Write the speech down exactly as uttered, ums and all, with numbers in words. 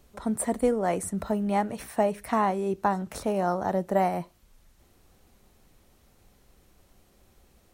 Pontarddulais yn poeni am effaith cau ei banc lleol ar y dre.